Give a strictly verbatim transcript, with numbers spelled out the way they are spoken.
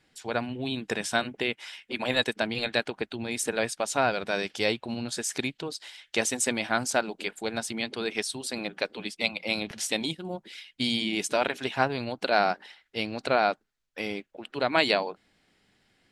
Fuera muy interesante. Imagínate también el dato que tú me diste la vez pasada, ¿verdad? De que hay como unos escritos que hacen semejanza a lo que fue el nacimiento de Jesús en el catolic- en, en el cristianismo y estaba reflejado en otra, en otra eh, cultura maya.